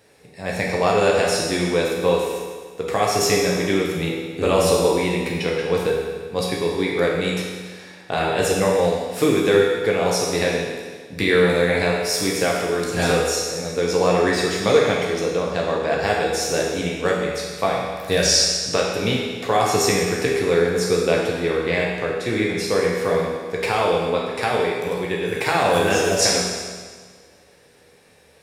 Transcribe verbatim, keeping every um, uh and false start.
And I think a lot of that has to do with both the processing that we do of meat, but also what we eat in conjunction with it. Most people who eat red meat uh, as a normal food, they're going to also be having beer and they're going to have sweets afterwards. And yeah. so it's, you know, there's a lot of research from other countries that don't have our bad habits that eating red meat's fine. Yes. But the meat processing in particular, and this goes back to the organic part too, even starting from the cow and what the cow ate and what we did to the cow, and that, that's kind of